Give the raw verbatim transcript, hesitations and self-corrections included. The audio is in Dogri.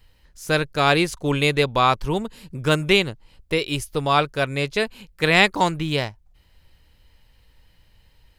सरकारी स्कूलें दे बाथरूम गंदे न ते इस्तेमाल करने च क्रैंह्क औंदी ऐ।